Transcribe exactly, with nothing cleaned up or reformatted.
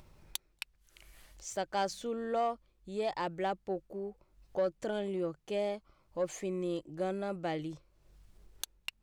Sakasul lo ye abla poku kotran liokɛ hɔfini gana bali.